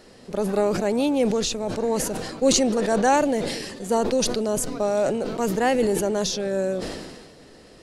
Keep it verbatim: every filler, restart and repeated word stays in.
Про здравоохранение больше вопросов. Очень благодарны за то, что нас поздравили за наши